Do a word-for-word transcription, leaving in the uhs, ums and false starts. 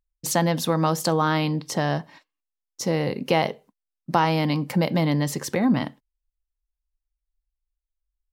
incentives were most aligned to to get buy-in and commitment in this experiment?